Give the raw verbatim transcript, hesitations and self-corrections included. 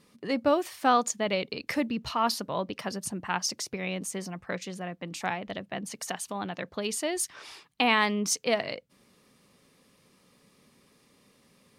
They both felt that it, it could be possible because of some past experiences and approaches that have been tried that have been successful in other places. And it,